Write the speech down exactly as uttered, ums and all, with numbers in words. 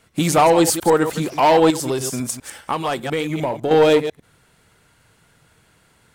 He's always supportive. He always listens. I'm like, man, you my boy.